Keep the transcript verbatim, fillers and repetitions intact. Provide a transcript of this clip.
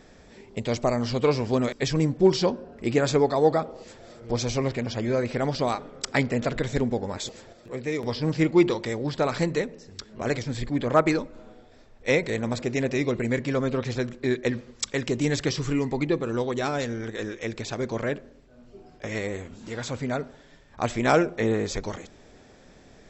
Entonces para nosotros, pues bueno, es un impulso y quieras el boca a boca, pues eso es lo que nos ayuda, dijéramos, a, a intentar crecer un poco más. Pues te digo, pues es un circuito que gusta a la gente, ¿vale? Que es un circuito rápido, ¿eh? Que nomás que tiene, te digo, el primer kilómetro que es el, el, el, el que tienes que sufrir un poquito, pero luego ya el, el, el que sabe correr, eh, llegas al final, al final eh, se corre.